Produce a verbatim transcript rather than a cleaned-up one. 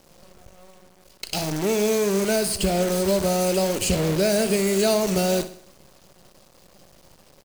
امون از کرب و بلا شهر قیامت